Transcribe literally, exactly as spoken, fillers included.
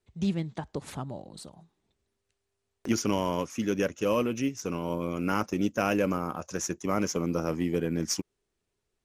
diventato famoso? Io sono figlio di archeologi, sono nato in Italia, ma a tre settimane sono andato a vivere nel sud